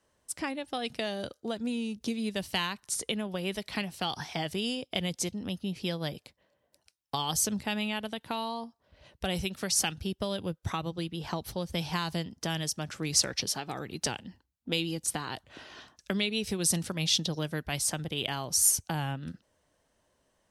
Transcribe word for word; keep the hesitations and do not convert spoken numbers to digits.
It's kind of like a, let me give you the facts in a way that kind of felt heavy, and it didn't make me feel like awesome coming out of the call. But I think for some people, it would probably be helpful if they haven't done as much research as I've already done. Maybe it's that. Or maybe if it was information delivered by somebody else. Um,